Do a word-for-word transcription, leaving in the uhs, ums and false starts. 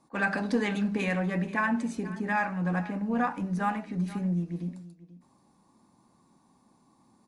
Con la caduta dell'impero gli abitanti si ritirarono dalla pianura in zone più difendibili.